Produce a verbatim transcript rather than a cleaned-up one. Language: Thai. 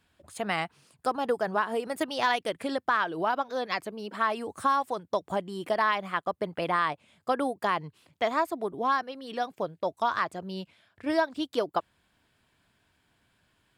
ใช่ไหมก็มาดูกันว่าเฮ้ยมันจะมีอะไรเกิดขึ้นหรือเปล่าหรือว่าบังเอิญอาจจะมีพายุเข้าฝนตกพอดีก็ได้นะคะก็เป็นไปได้ก็ดูกันแต่ถ้าสมมติว่าไม่มีเรื่องฝนตกก็อาจจะมีเรื่องที่เกี่ยวกับ